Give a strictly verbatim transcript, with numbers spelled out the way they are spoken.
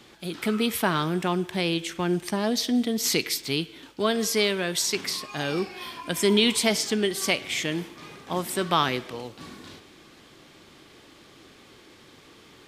It can be found on page one thousand sixty, ten sixty of the New Testament section of the Bible.